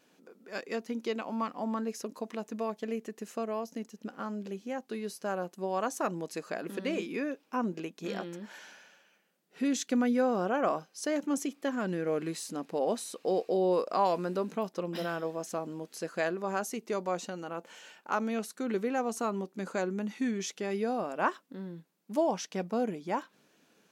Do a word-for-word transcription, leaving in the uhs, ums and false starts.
Jag, jag tänker om man, om man liksom kopplar tillbaka lite till förra avsnittet med andlighet och just det här att vara sann mot sig själv. Mm. För det är ju andlighet. Mm. Hur ska man göra då? Säg att man sitter här nu och lyssnar på oss. Och, och ja, men de pratar om det här att vara sann mot sig själv. Och här sitter jag och bara känner att ja, men jag skulle vilja vara sann mot mig själv. Men hur ska jag göra? Mm. Var ska jag börja?